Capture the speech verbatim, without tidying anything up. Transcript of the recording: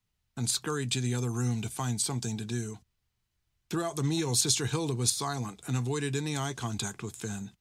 and scurried to the other room to find something to do. Throughout the meal, Sister Hilda was silent and avoided any eye contact with Finn.